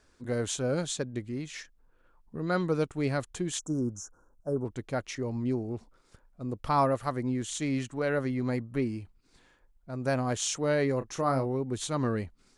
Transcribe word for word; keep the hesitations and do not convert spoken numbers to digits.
"Go, sir," said De Guiche. "Remember that we have two steeds able to catch your mule, and the power of having you seized wherever you may be, and then I swear your trial will be summary,